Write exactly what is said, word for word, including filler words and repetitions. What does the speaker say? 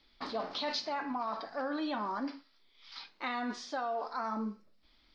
You'll catch that moth early on. And so um,